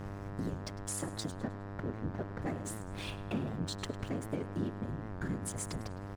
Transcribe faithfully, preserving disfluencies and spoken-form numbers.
yet such is the prudent place, and to place their evening unassisted.